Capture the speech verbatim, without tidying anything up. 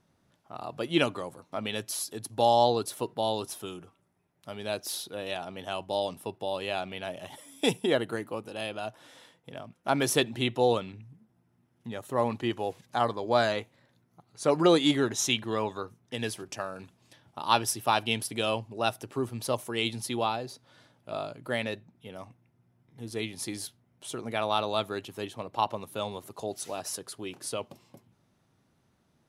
Uh, but you know Grover. I mean, it's it's ball, it's football, it's food. I mean, that's, uh, yeah, I mean, how ball and football, yeah, I mean, I, I he had a great quote today about, you know, I miss hitting people and, you know, throwing people out of the way. So really eager to see Grover in his return. Uh, obviously, five games to go, left to prove himself free agency-wise. Uh, granted, you know, his agency's certainly got a lot of leverage if they just want to pop on the film of the Colts last six weeks. So